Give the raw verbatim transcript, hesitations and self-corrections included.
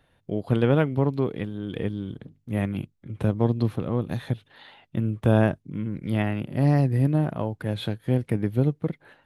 وخلي بالك برضو ال ال يعني انت برضو في الاول الاخر انت م- يعني قاعد هنا او كشغال كديفلوبر،